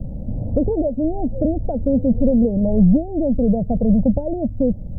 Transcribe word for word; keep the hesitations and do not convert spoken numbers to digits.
Так вот, это не триста тысяч рублей, мол, деньги придется сотруднику полиции.